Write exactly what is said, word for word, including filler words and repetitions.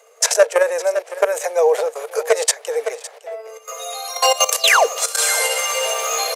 찾아줘야 되는 그런 생각으로서 끝까지 찾게 된 거죠.